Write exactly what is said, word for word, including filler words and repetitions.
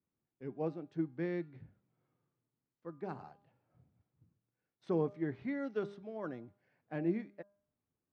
It wasn't too big for God. So if you're here this morning and you